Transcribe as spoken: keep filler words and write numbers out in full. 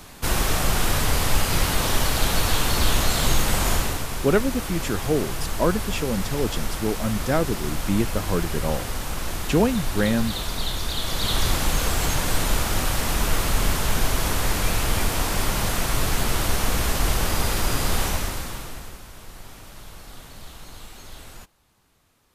Whatever the future holds, artificial intelligence will undoubtedly be at the heart of it all. Join Graham